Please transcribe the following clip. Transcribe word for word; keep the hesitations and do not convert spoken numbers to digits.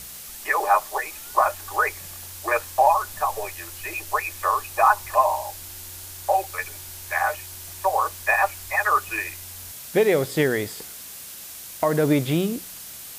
You have reached Russ Grease with R W C research dot com. Open dash source dash energy. Video series R W G